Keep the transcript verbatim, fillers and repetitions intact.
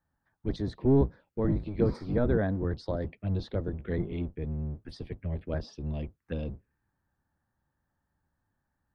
which is cool. Or you could go to the other end where it's like undiscovered gray ape in Pacific Northwest and like the